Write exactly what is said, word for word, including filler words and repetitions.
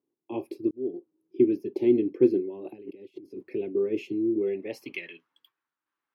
After the war, he was detained in prison while allegations of collaboration were investigated.